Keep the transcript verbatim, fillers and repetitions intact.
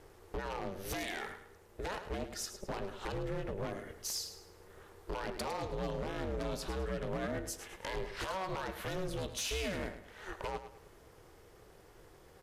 Now there, that makes one hundred words. My dog will learn those hundred words, and how my friends will cheer. Oh,